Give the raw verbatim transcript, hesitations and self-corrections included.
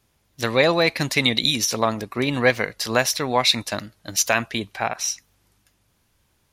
The railway continued east along the Green River to Lester, Washington and Stampede Pass.